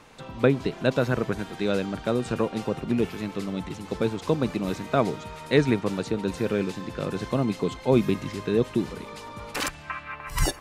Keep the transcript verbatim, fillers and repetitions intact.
veinte. La tasa representativa del mercado cerró en cuatro mil ochocientos noventa y cinco pesos con veintinueve centavos. Es la información del cierre de los indicadores económicos hoy veintisiete de octubre.